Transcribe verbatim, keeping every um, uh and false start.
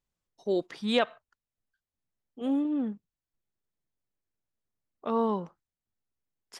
โหเพียบอืมเออ